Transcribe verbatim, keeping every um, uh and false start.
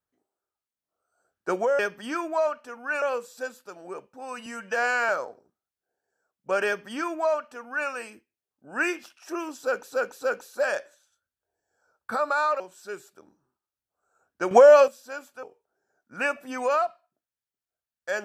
The word, if you want the rental system, will pull you down. But if you want to really reach true success, come out of the system. The world system lift you up